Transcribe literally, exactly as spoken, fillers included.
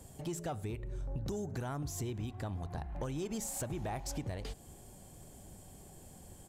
कि इसका वेट दो ग्राम से भी कम होता है और ये भी सभी बैट्स की तरह